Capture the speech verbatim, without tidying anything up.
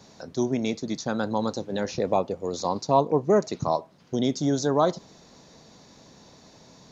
Do we need to determine moment of inertia about the horizontal or vertical? We need to use the right